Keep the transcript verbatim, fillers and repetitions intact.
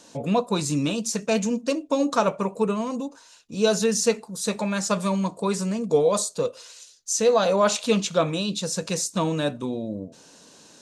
alguma coisa em mente, você perde um tempão, cara, procurando, e às vezes você, você começa a ver uma coisa, nem gosta. Sei lá, eu acho que antigamente essa questão, né, do